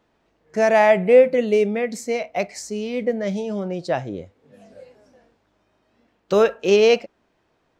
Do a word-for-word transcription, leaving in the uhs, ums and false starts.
Credit limit से exceed नहीं होनी चाहिए। तो एक